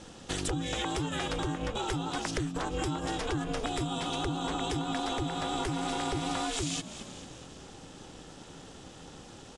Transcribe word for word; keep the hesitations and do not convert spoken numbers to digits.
توی یار من باش، همراه من باش.